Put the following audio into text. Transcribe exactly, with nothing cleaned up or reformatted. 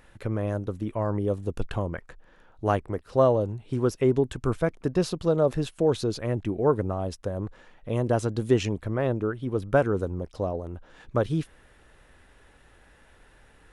command of the Army of the Potomac. Like McClellan, he was able to perfect the discipline of his forces and to organize them, and as a division commander he was better than McClellan, but he